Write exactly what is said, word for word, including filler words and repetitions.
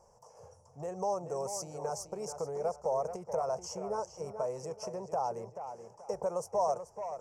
Nel mondo si inaspriscono i rapporti tra la Cina e i paesi occidentali. E per lo sport